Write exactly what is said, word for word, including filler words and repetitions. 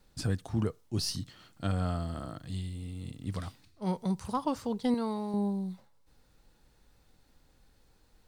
ça va être cool aussi. Euh, et, et voilà. On, on pourra refourguer nos...